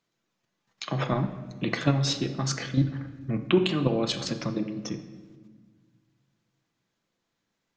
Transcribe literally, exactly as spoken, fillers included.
Enfin, les créanciers inscrits n'ont aucun droit sur cette indemnité.